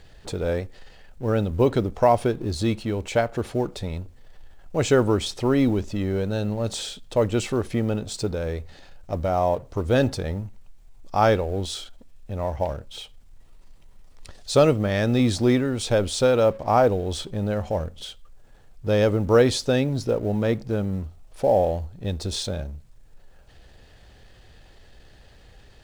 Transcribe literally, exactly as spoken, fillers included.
Today, we're in the book of the prophet Ezekiel, chapter fourteen. I want to share verse three with you, and then let's talk just for a few minutes today about preventing idols in our hearts. Son of man, these leaders have set up idols in their hearts. They have embraced things that will make them fall into sin.